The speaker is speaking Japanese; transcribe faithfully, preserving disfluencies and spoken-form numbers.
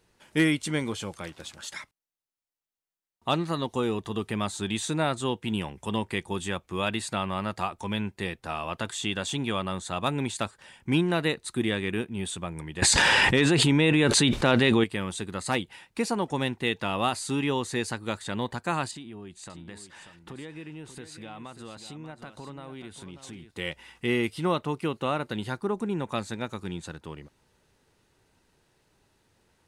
えー、一面ご紹介いたしました。あなたの声を届けますリスナーズオピニオン。この OK 工事アップはリスナーのあなた、コメンテーター、私田新業アナウンサー、番組スタッフみんなで作り上げるニュース番組です。えー、ぜひメールやツイッターでご意見をしてください。今朝のコメンテーターは数量政策学者の高橋洋一さんです。取り上げるニュースですが、まずは新型コロナウイルスについて、えー、昨日は東京都新たにひゃくろくにんの感染が確認されております。